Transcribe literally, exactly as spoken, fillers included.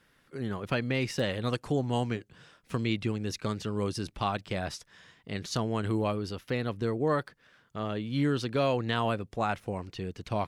you know, if I may say, another cool moment for me doing this Guns N' Roses podcast, and someone who I was a fan of their work uh, years ago, now I have a platform to to talk